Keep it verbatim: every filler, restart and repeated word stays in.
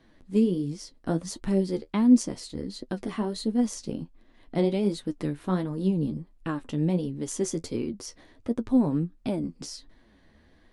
These are the supposed ancestors of the House of Este, and it is with their final union, after many vicissitudes, that the poem ends.